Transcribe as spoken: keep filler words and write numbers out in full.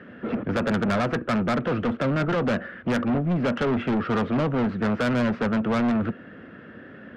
Za ten wynalazek pan Bartosz dostał nagrodę. Jak mówi, zaczęły się już rozmowy związane z ewentualnym